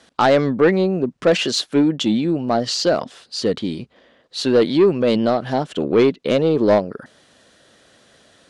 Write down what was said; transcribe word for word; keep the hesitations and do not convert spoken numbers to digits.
"I am bringing the precious food to you myself," said he, "so that you may not have to wait any longer."